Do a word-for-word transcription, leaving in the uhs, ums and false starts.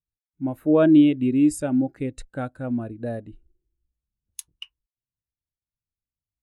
Mafua nie dirisa moket kaka maridadi